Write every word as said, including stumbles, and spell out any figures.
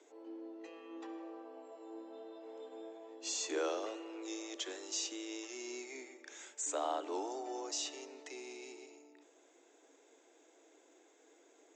像一阵细雨洒落我心底。